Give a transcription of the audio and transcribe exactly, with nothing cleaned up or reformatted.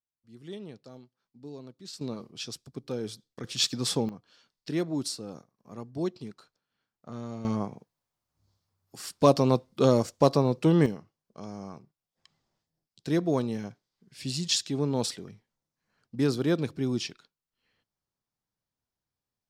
объявление, там было написано, сейчас попытаюсь практически дословно, требуется работник э, в, патонат, э, в патанатомию, э, требования физически выносливый, без вредных привычек.